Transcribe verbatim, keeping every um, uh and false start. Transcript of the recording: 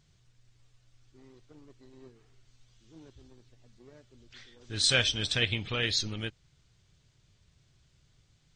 This session is taking place in the midst